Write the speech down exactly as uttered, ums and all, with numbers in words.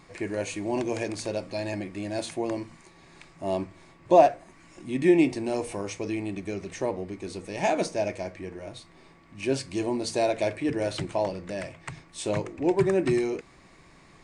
I P address, you want to go ahead and set up dynamic D N S for them. Um, but you do need to know first whether you need to go to the trouble, because if they have a static I P address, just give them the static I P address and call it a day. So what we're going to do